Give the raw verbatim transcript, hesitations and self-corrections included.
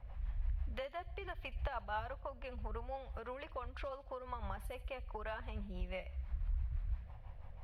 ދެދައްޕިލަ ފިއްތާ ބާރުކޮށްގެން ހުރުމުން ރުޅި ކޮންޓްރޯލް ކުރުމަށް މަސައްކަތް ކުރާހެން ހީވެ